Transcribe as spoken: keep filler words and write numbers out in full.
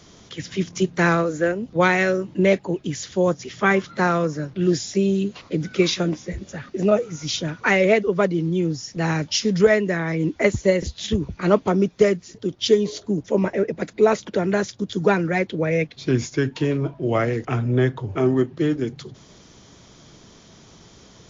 is fifty thousand, while NECO is forty-five thousand. Lucy Education Center. It's not easy, sha. I heard over the news that children that are in S S two are not permitted to change school from a, a particular school to another school to go and write W A E C. She's taking W A E C and NECO, and we pay the two.